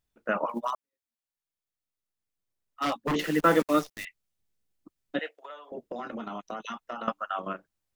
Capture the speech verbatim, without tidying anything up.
पता है और वहाँ हाँ, बुर्ज खलीफा के पास में। अरे पूरा वो पॉन्ड बना हुआ तालाब तालाब बना हुआ है।